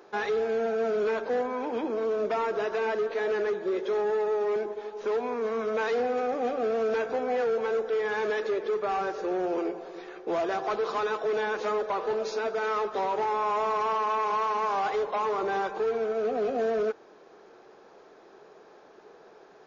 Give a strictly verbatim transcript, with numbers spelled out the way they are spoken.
إنكم بعد ذلك لميتون ثم إنكم يوم القيامة تبعثون ولقد خلقنا فوقكم سبع طرائق وما كنا